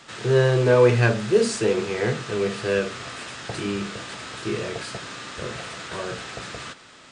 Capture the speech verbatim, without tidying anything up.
And then now we have this thing here, and we have d dx of r